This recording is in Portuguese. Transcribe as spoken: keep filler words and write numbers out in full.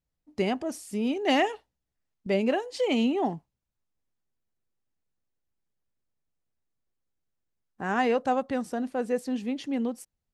Tempo assim, né? Bem grandinho. Ah, eu tava pensando em fazer assim uns vinte minutos.